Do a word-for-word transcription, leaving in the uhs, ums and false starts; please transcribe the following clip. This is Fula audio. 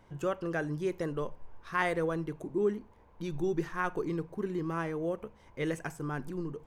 jotngal jiyeten ɗo hayre wande kuɗoli ɗi goobi haa ko ina kurli maayo woto e less asaman ƴiwnuɗo